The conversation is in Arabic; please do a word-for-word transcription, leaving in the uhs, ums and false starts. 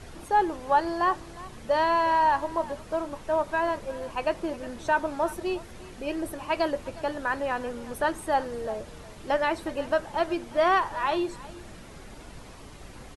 مسلسل ولا ده هما بيختاروا المحتوى فعلا الحاجات اللي الشعب المصري بيلمس الحاجة اللي بتتكلم عنه. يعني مسلسل لن اعيش في جلباب ابي ده عايش